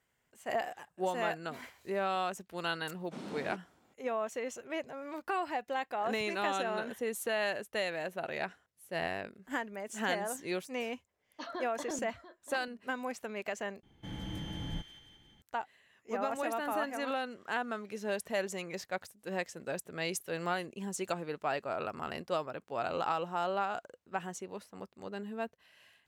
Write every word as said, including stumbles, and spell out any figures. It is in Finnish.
se... Woman, se, no. Joo, se punainen huppu ja... Joo, siis kauhea blackout. Niin mikä on, se on? Siis se T V-sarja. Se... Handmaid's Tale. Hands, just. Niin. Joo, siis se. se on... Mä en muista mikä sen... Ta... Mutta mä muistan sen silloin M M-kisoista Helsingissä kaksituhattayhdeksäntoista. Mä istuin, mä olin ihan sikahyvillä paikoilla. Mä olin tuomaripuolella alhaalla, vähän sivussa, mutta muuten hyvät.